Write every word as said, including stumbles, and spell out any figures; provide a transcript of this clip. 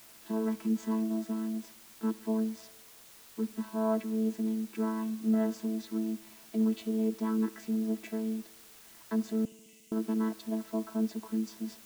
To reconcile those eyes, that voice, with the hard reasoning, dry, merciless way in which he laid down axioms of trade, and so them out to their full consequences.